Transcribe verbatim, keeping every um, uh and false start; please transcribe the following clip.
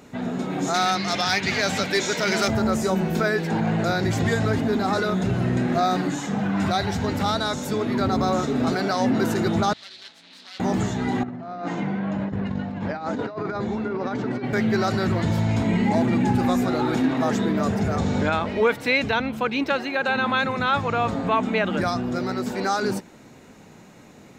Ähm, aber eigentlich erst nachdem Britta gesagt hat, dass sie auf dem Feld äh, nicht spielen möchte in der Halle. Ähm, kleine spontane Aktion, die dann aber am Ende auch ein bisschen geplant war. Ähm, ja, ich glaube, wir haben einen guten Überraschungseffekt gelandet und auch eine gute Waffe dadurch in ein paar Spielen gehabt. Ja. Ja, U F C dann verdienter Sieger deiner Meinung nach oder war mehr drin? Ja, wenn man das Finale ist.